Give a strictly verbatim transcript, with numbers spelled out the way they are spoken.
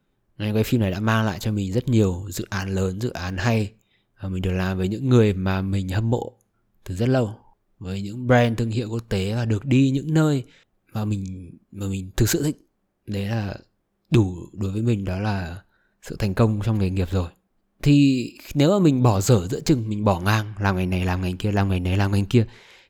Nên cái phim này đã mang lại cho mình rất nhiều dự án lớn, dự án hay. Và mình được làm với những người mà mình hâm mộ từ rất lâu, với những brand thương hiệu quốc tế, và được đi những nơi mà mình mà mình thực sự thích. Đấy là đủ đối với mình, đó là sự thành công trong nghề nghiệp rồi. Thì nếu mà mình bỏ dở giữa chừng, mình bỏ ngang, làm ngành này, làm ngành kia, làm ngành này, làm ngành kia,